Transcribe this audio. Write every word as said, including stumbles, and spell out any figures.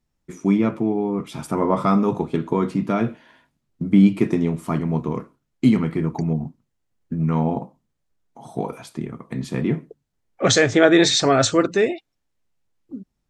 Fui a por, o sea, estaba bajando, cogí el coche y tal, vi que tenía un fallo motor. Y yo me quedo como, no jodas, tío, ¿en serio? O sea, encima tienes esa mala suerte.